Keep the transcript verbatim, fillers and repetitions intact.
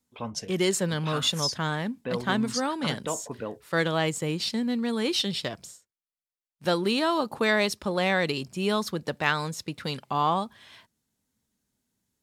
planted. It is an emotional paths, time, a time of romance, fertilization, and relationships. The Leo-Aquarius polarity deals with the balance between all